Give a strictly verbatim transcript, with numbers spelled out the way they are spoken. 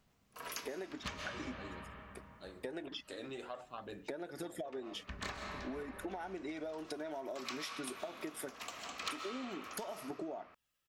كانك بت... ايوه ايوه ايوه، كانك بت... كاني هرفع بنش. كانك هترفع بنش، وتقوم عامل ايه بقى وانت نايم على الارض؟ مش تزقها بكتفك، تقوم تقف بكوعك.